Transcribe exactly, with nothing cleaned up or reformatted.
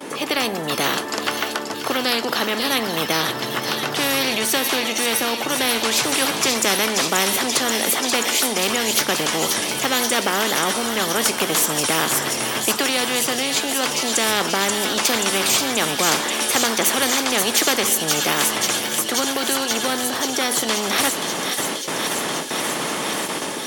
헤드라인입니다. 코로나십구 감염 현황입니다. 토요일 뉴사우스웨일즈 주에서 코로나십구 신규 확진자는 만 삼천삼백오십사 명이 추가되고 사망자 사십구 명으로 집계됐습니다. 빅토리아주에서는 신규 확진자 만 이천이백오십 명과 사망자 삼십일 명이 추가됐습니다. 두 곳 모두 입원 환자 수는 하락